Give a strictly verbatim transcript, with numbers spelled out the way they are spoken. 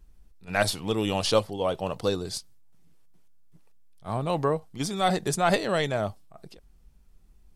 And that's literally on shuffle, like on a playlist. I don't know, bro. Music's not, it's not hitting right now.